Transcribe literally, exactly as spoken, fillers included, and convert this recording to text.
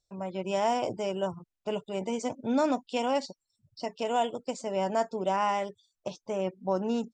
La mayoría de, de los, de los clientes dicen, no, no quiero eso. O sea, quiero algo que se vea natural, este, bonito,